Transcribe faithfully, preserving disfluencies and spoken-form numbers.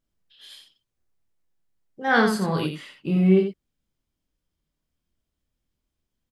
那什么鱼鱼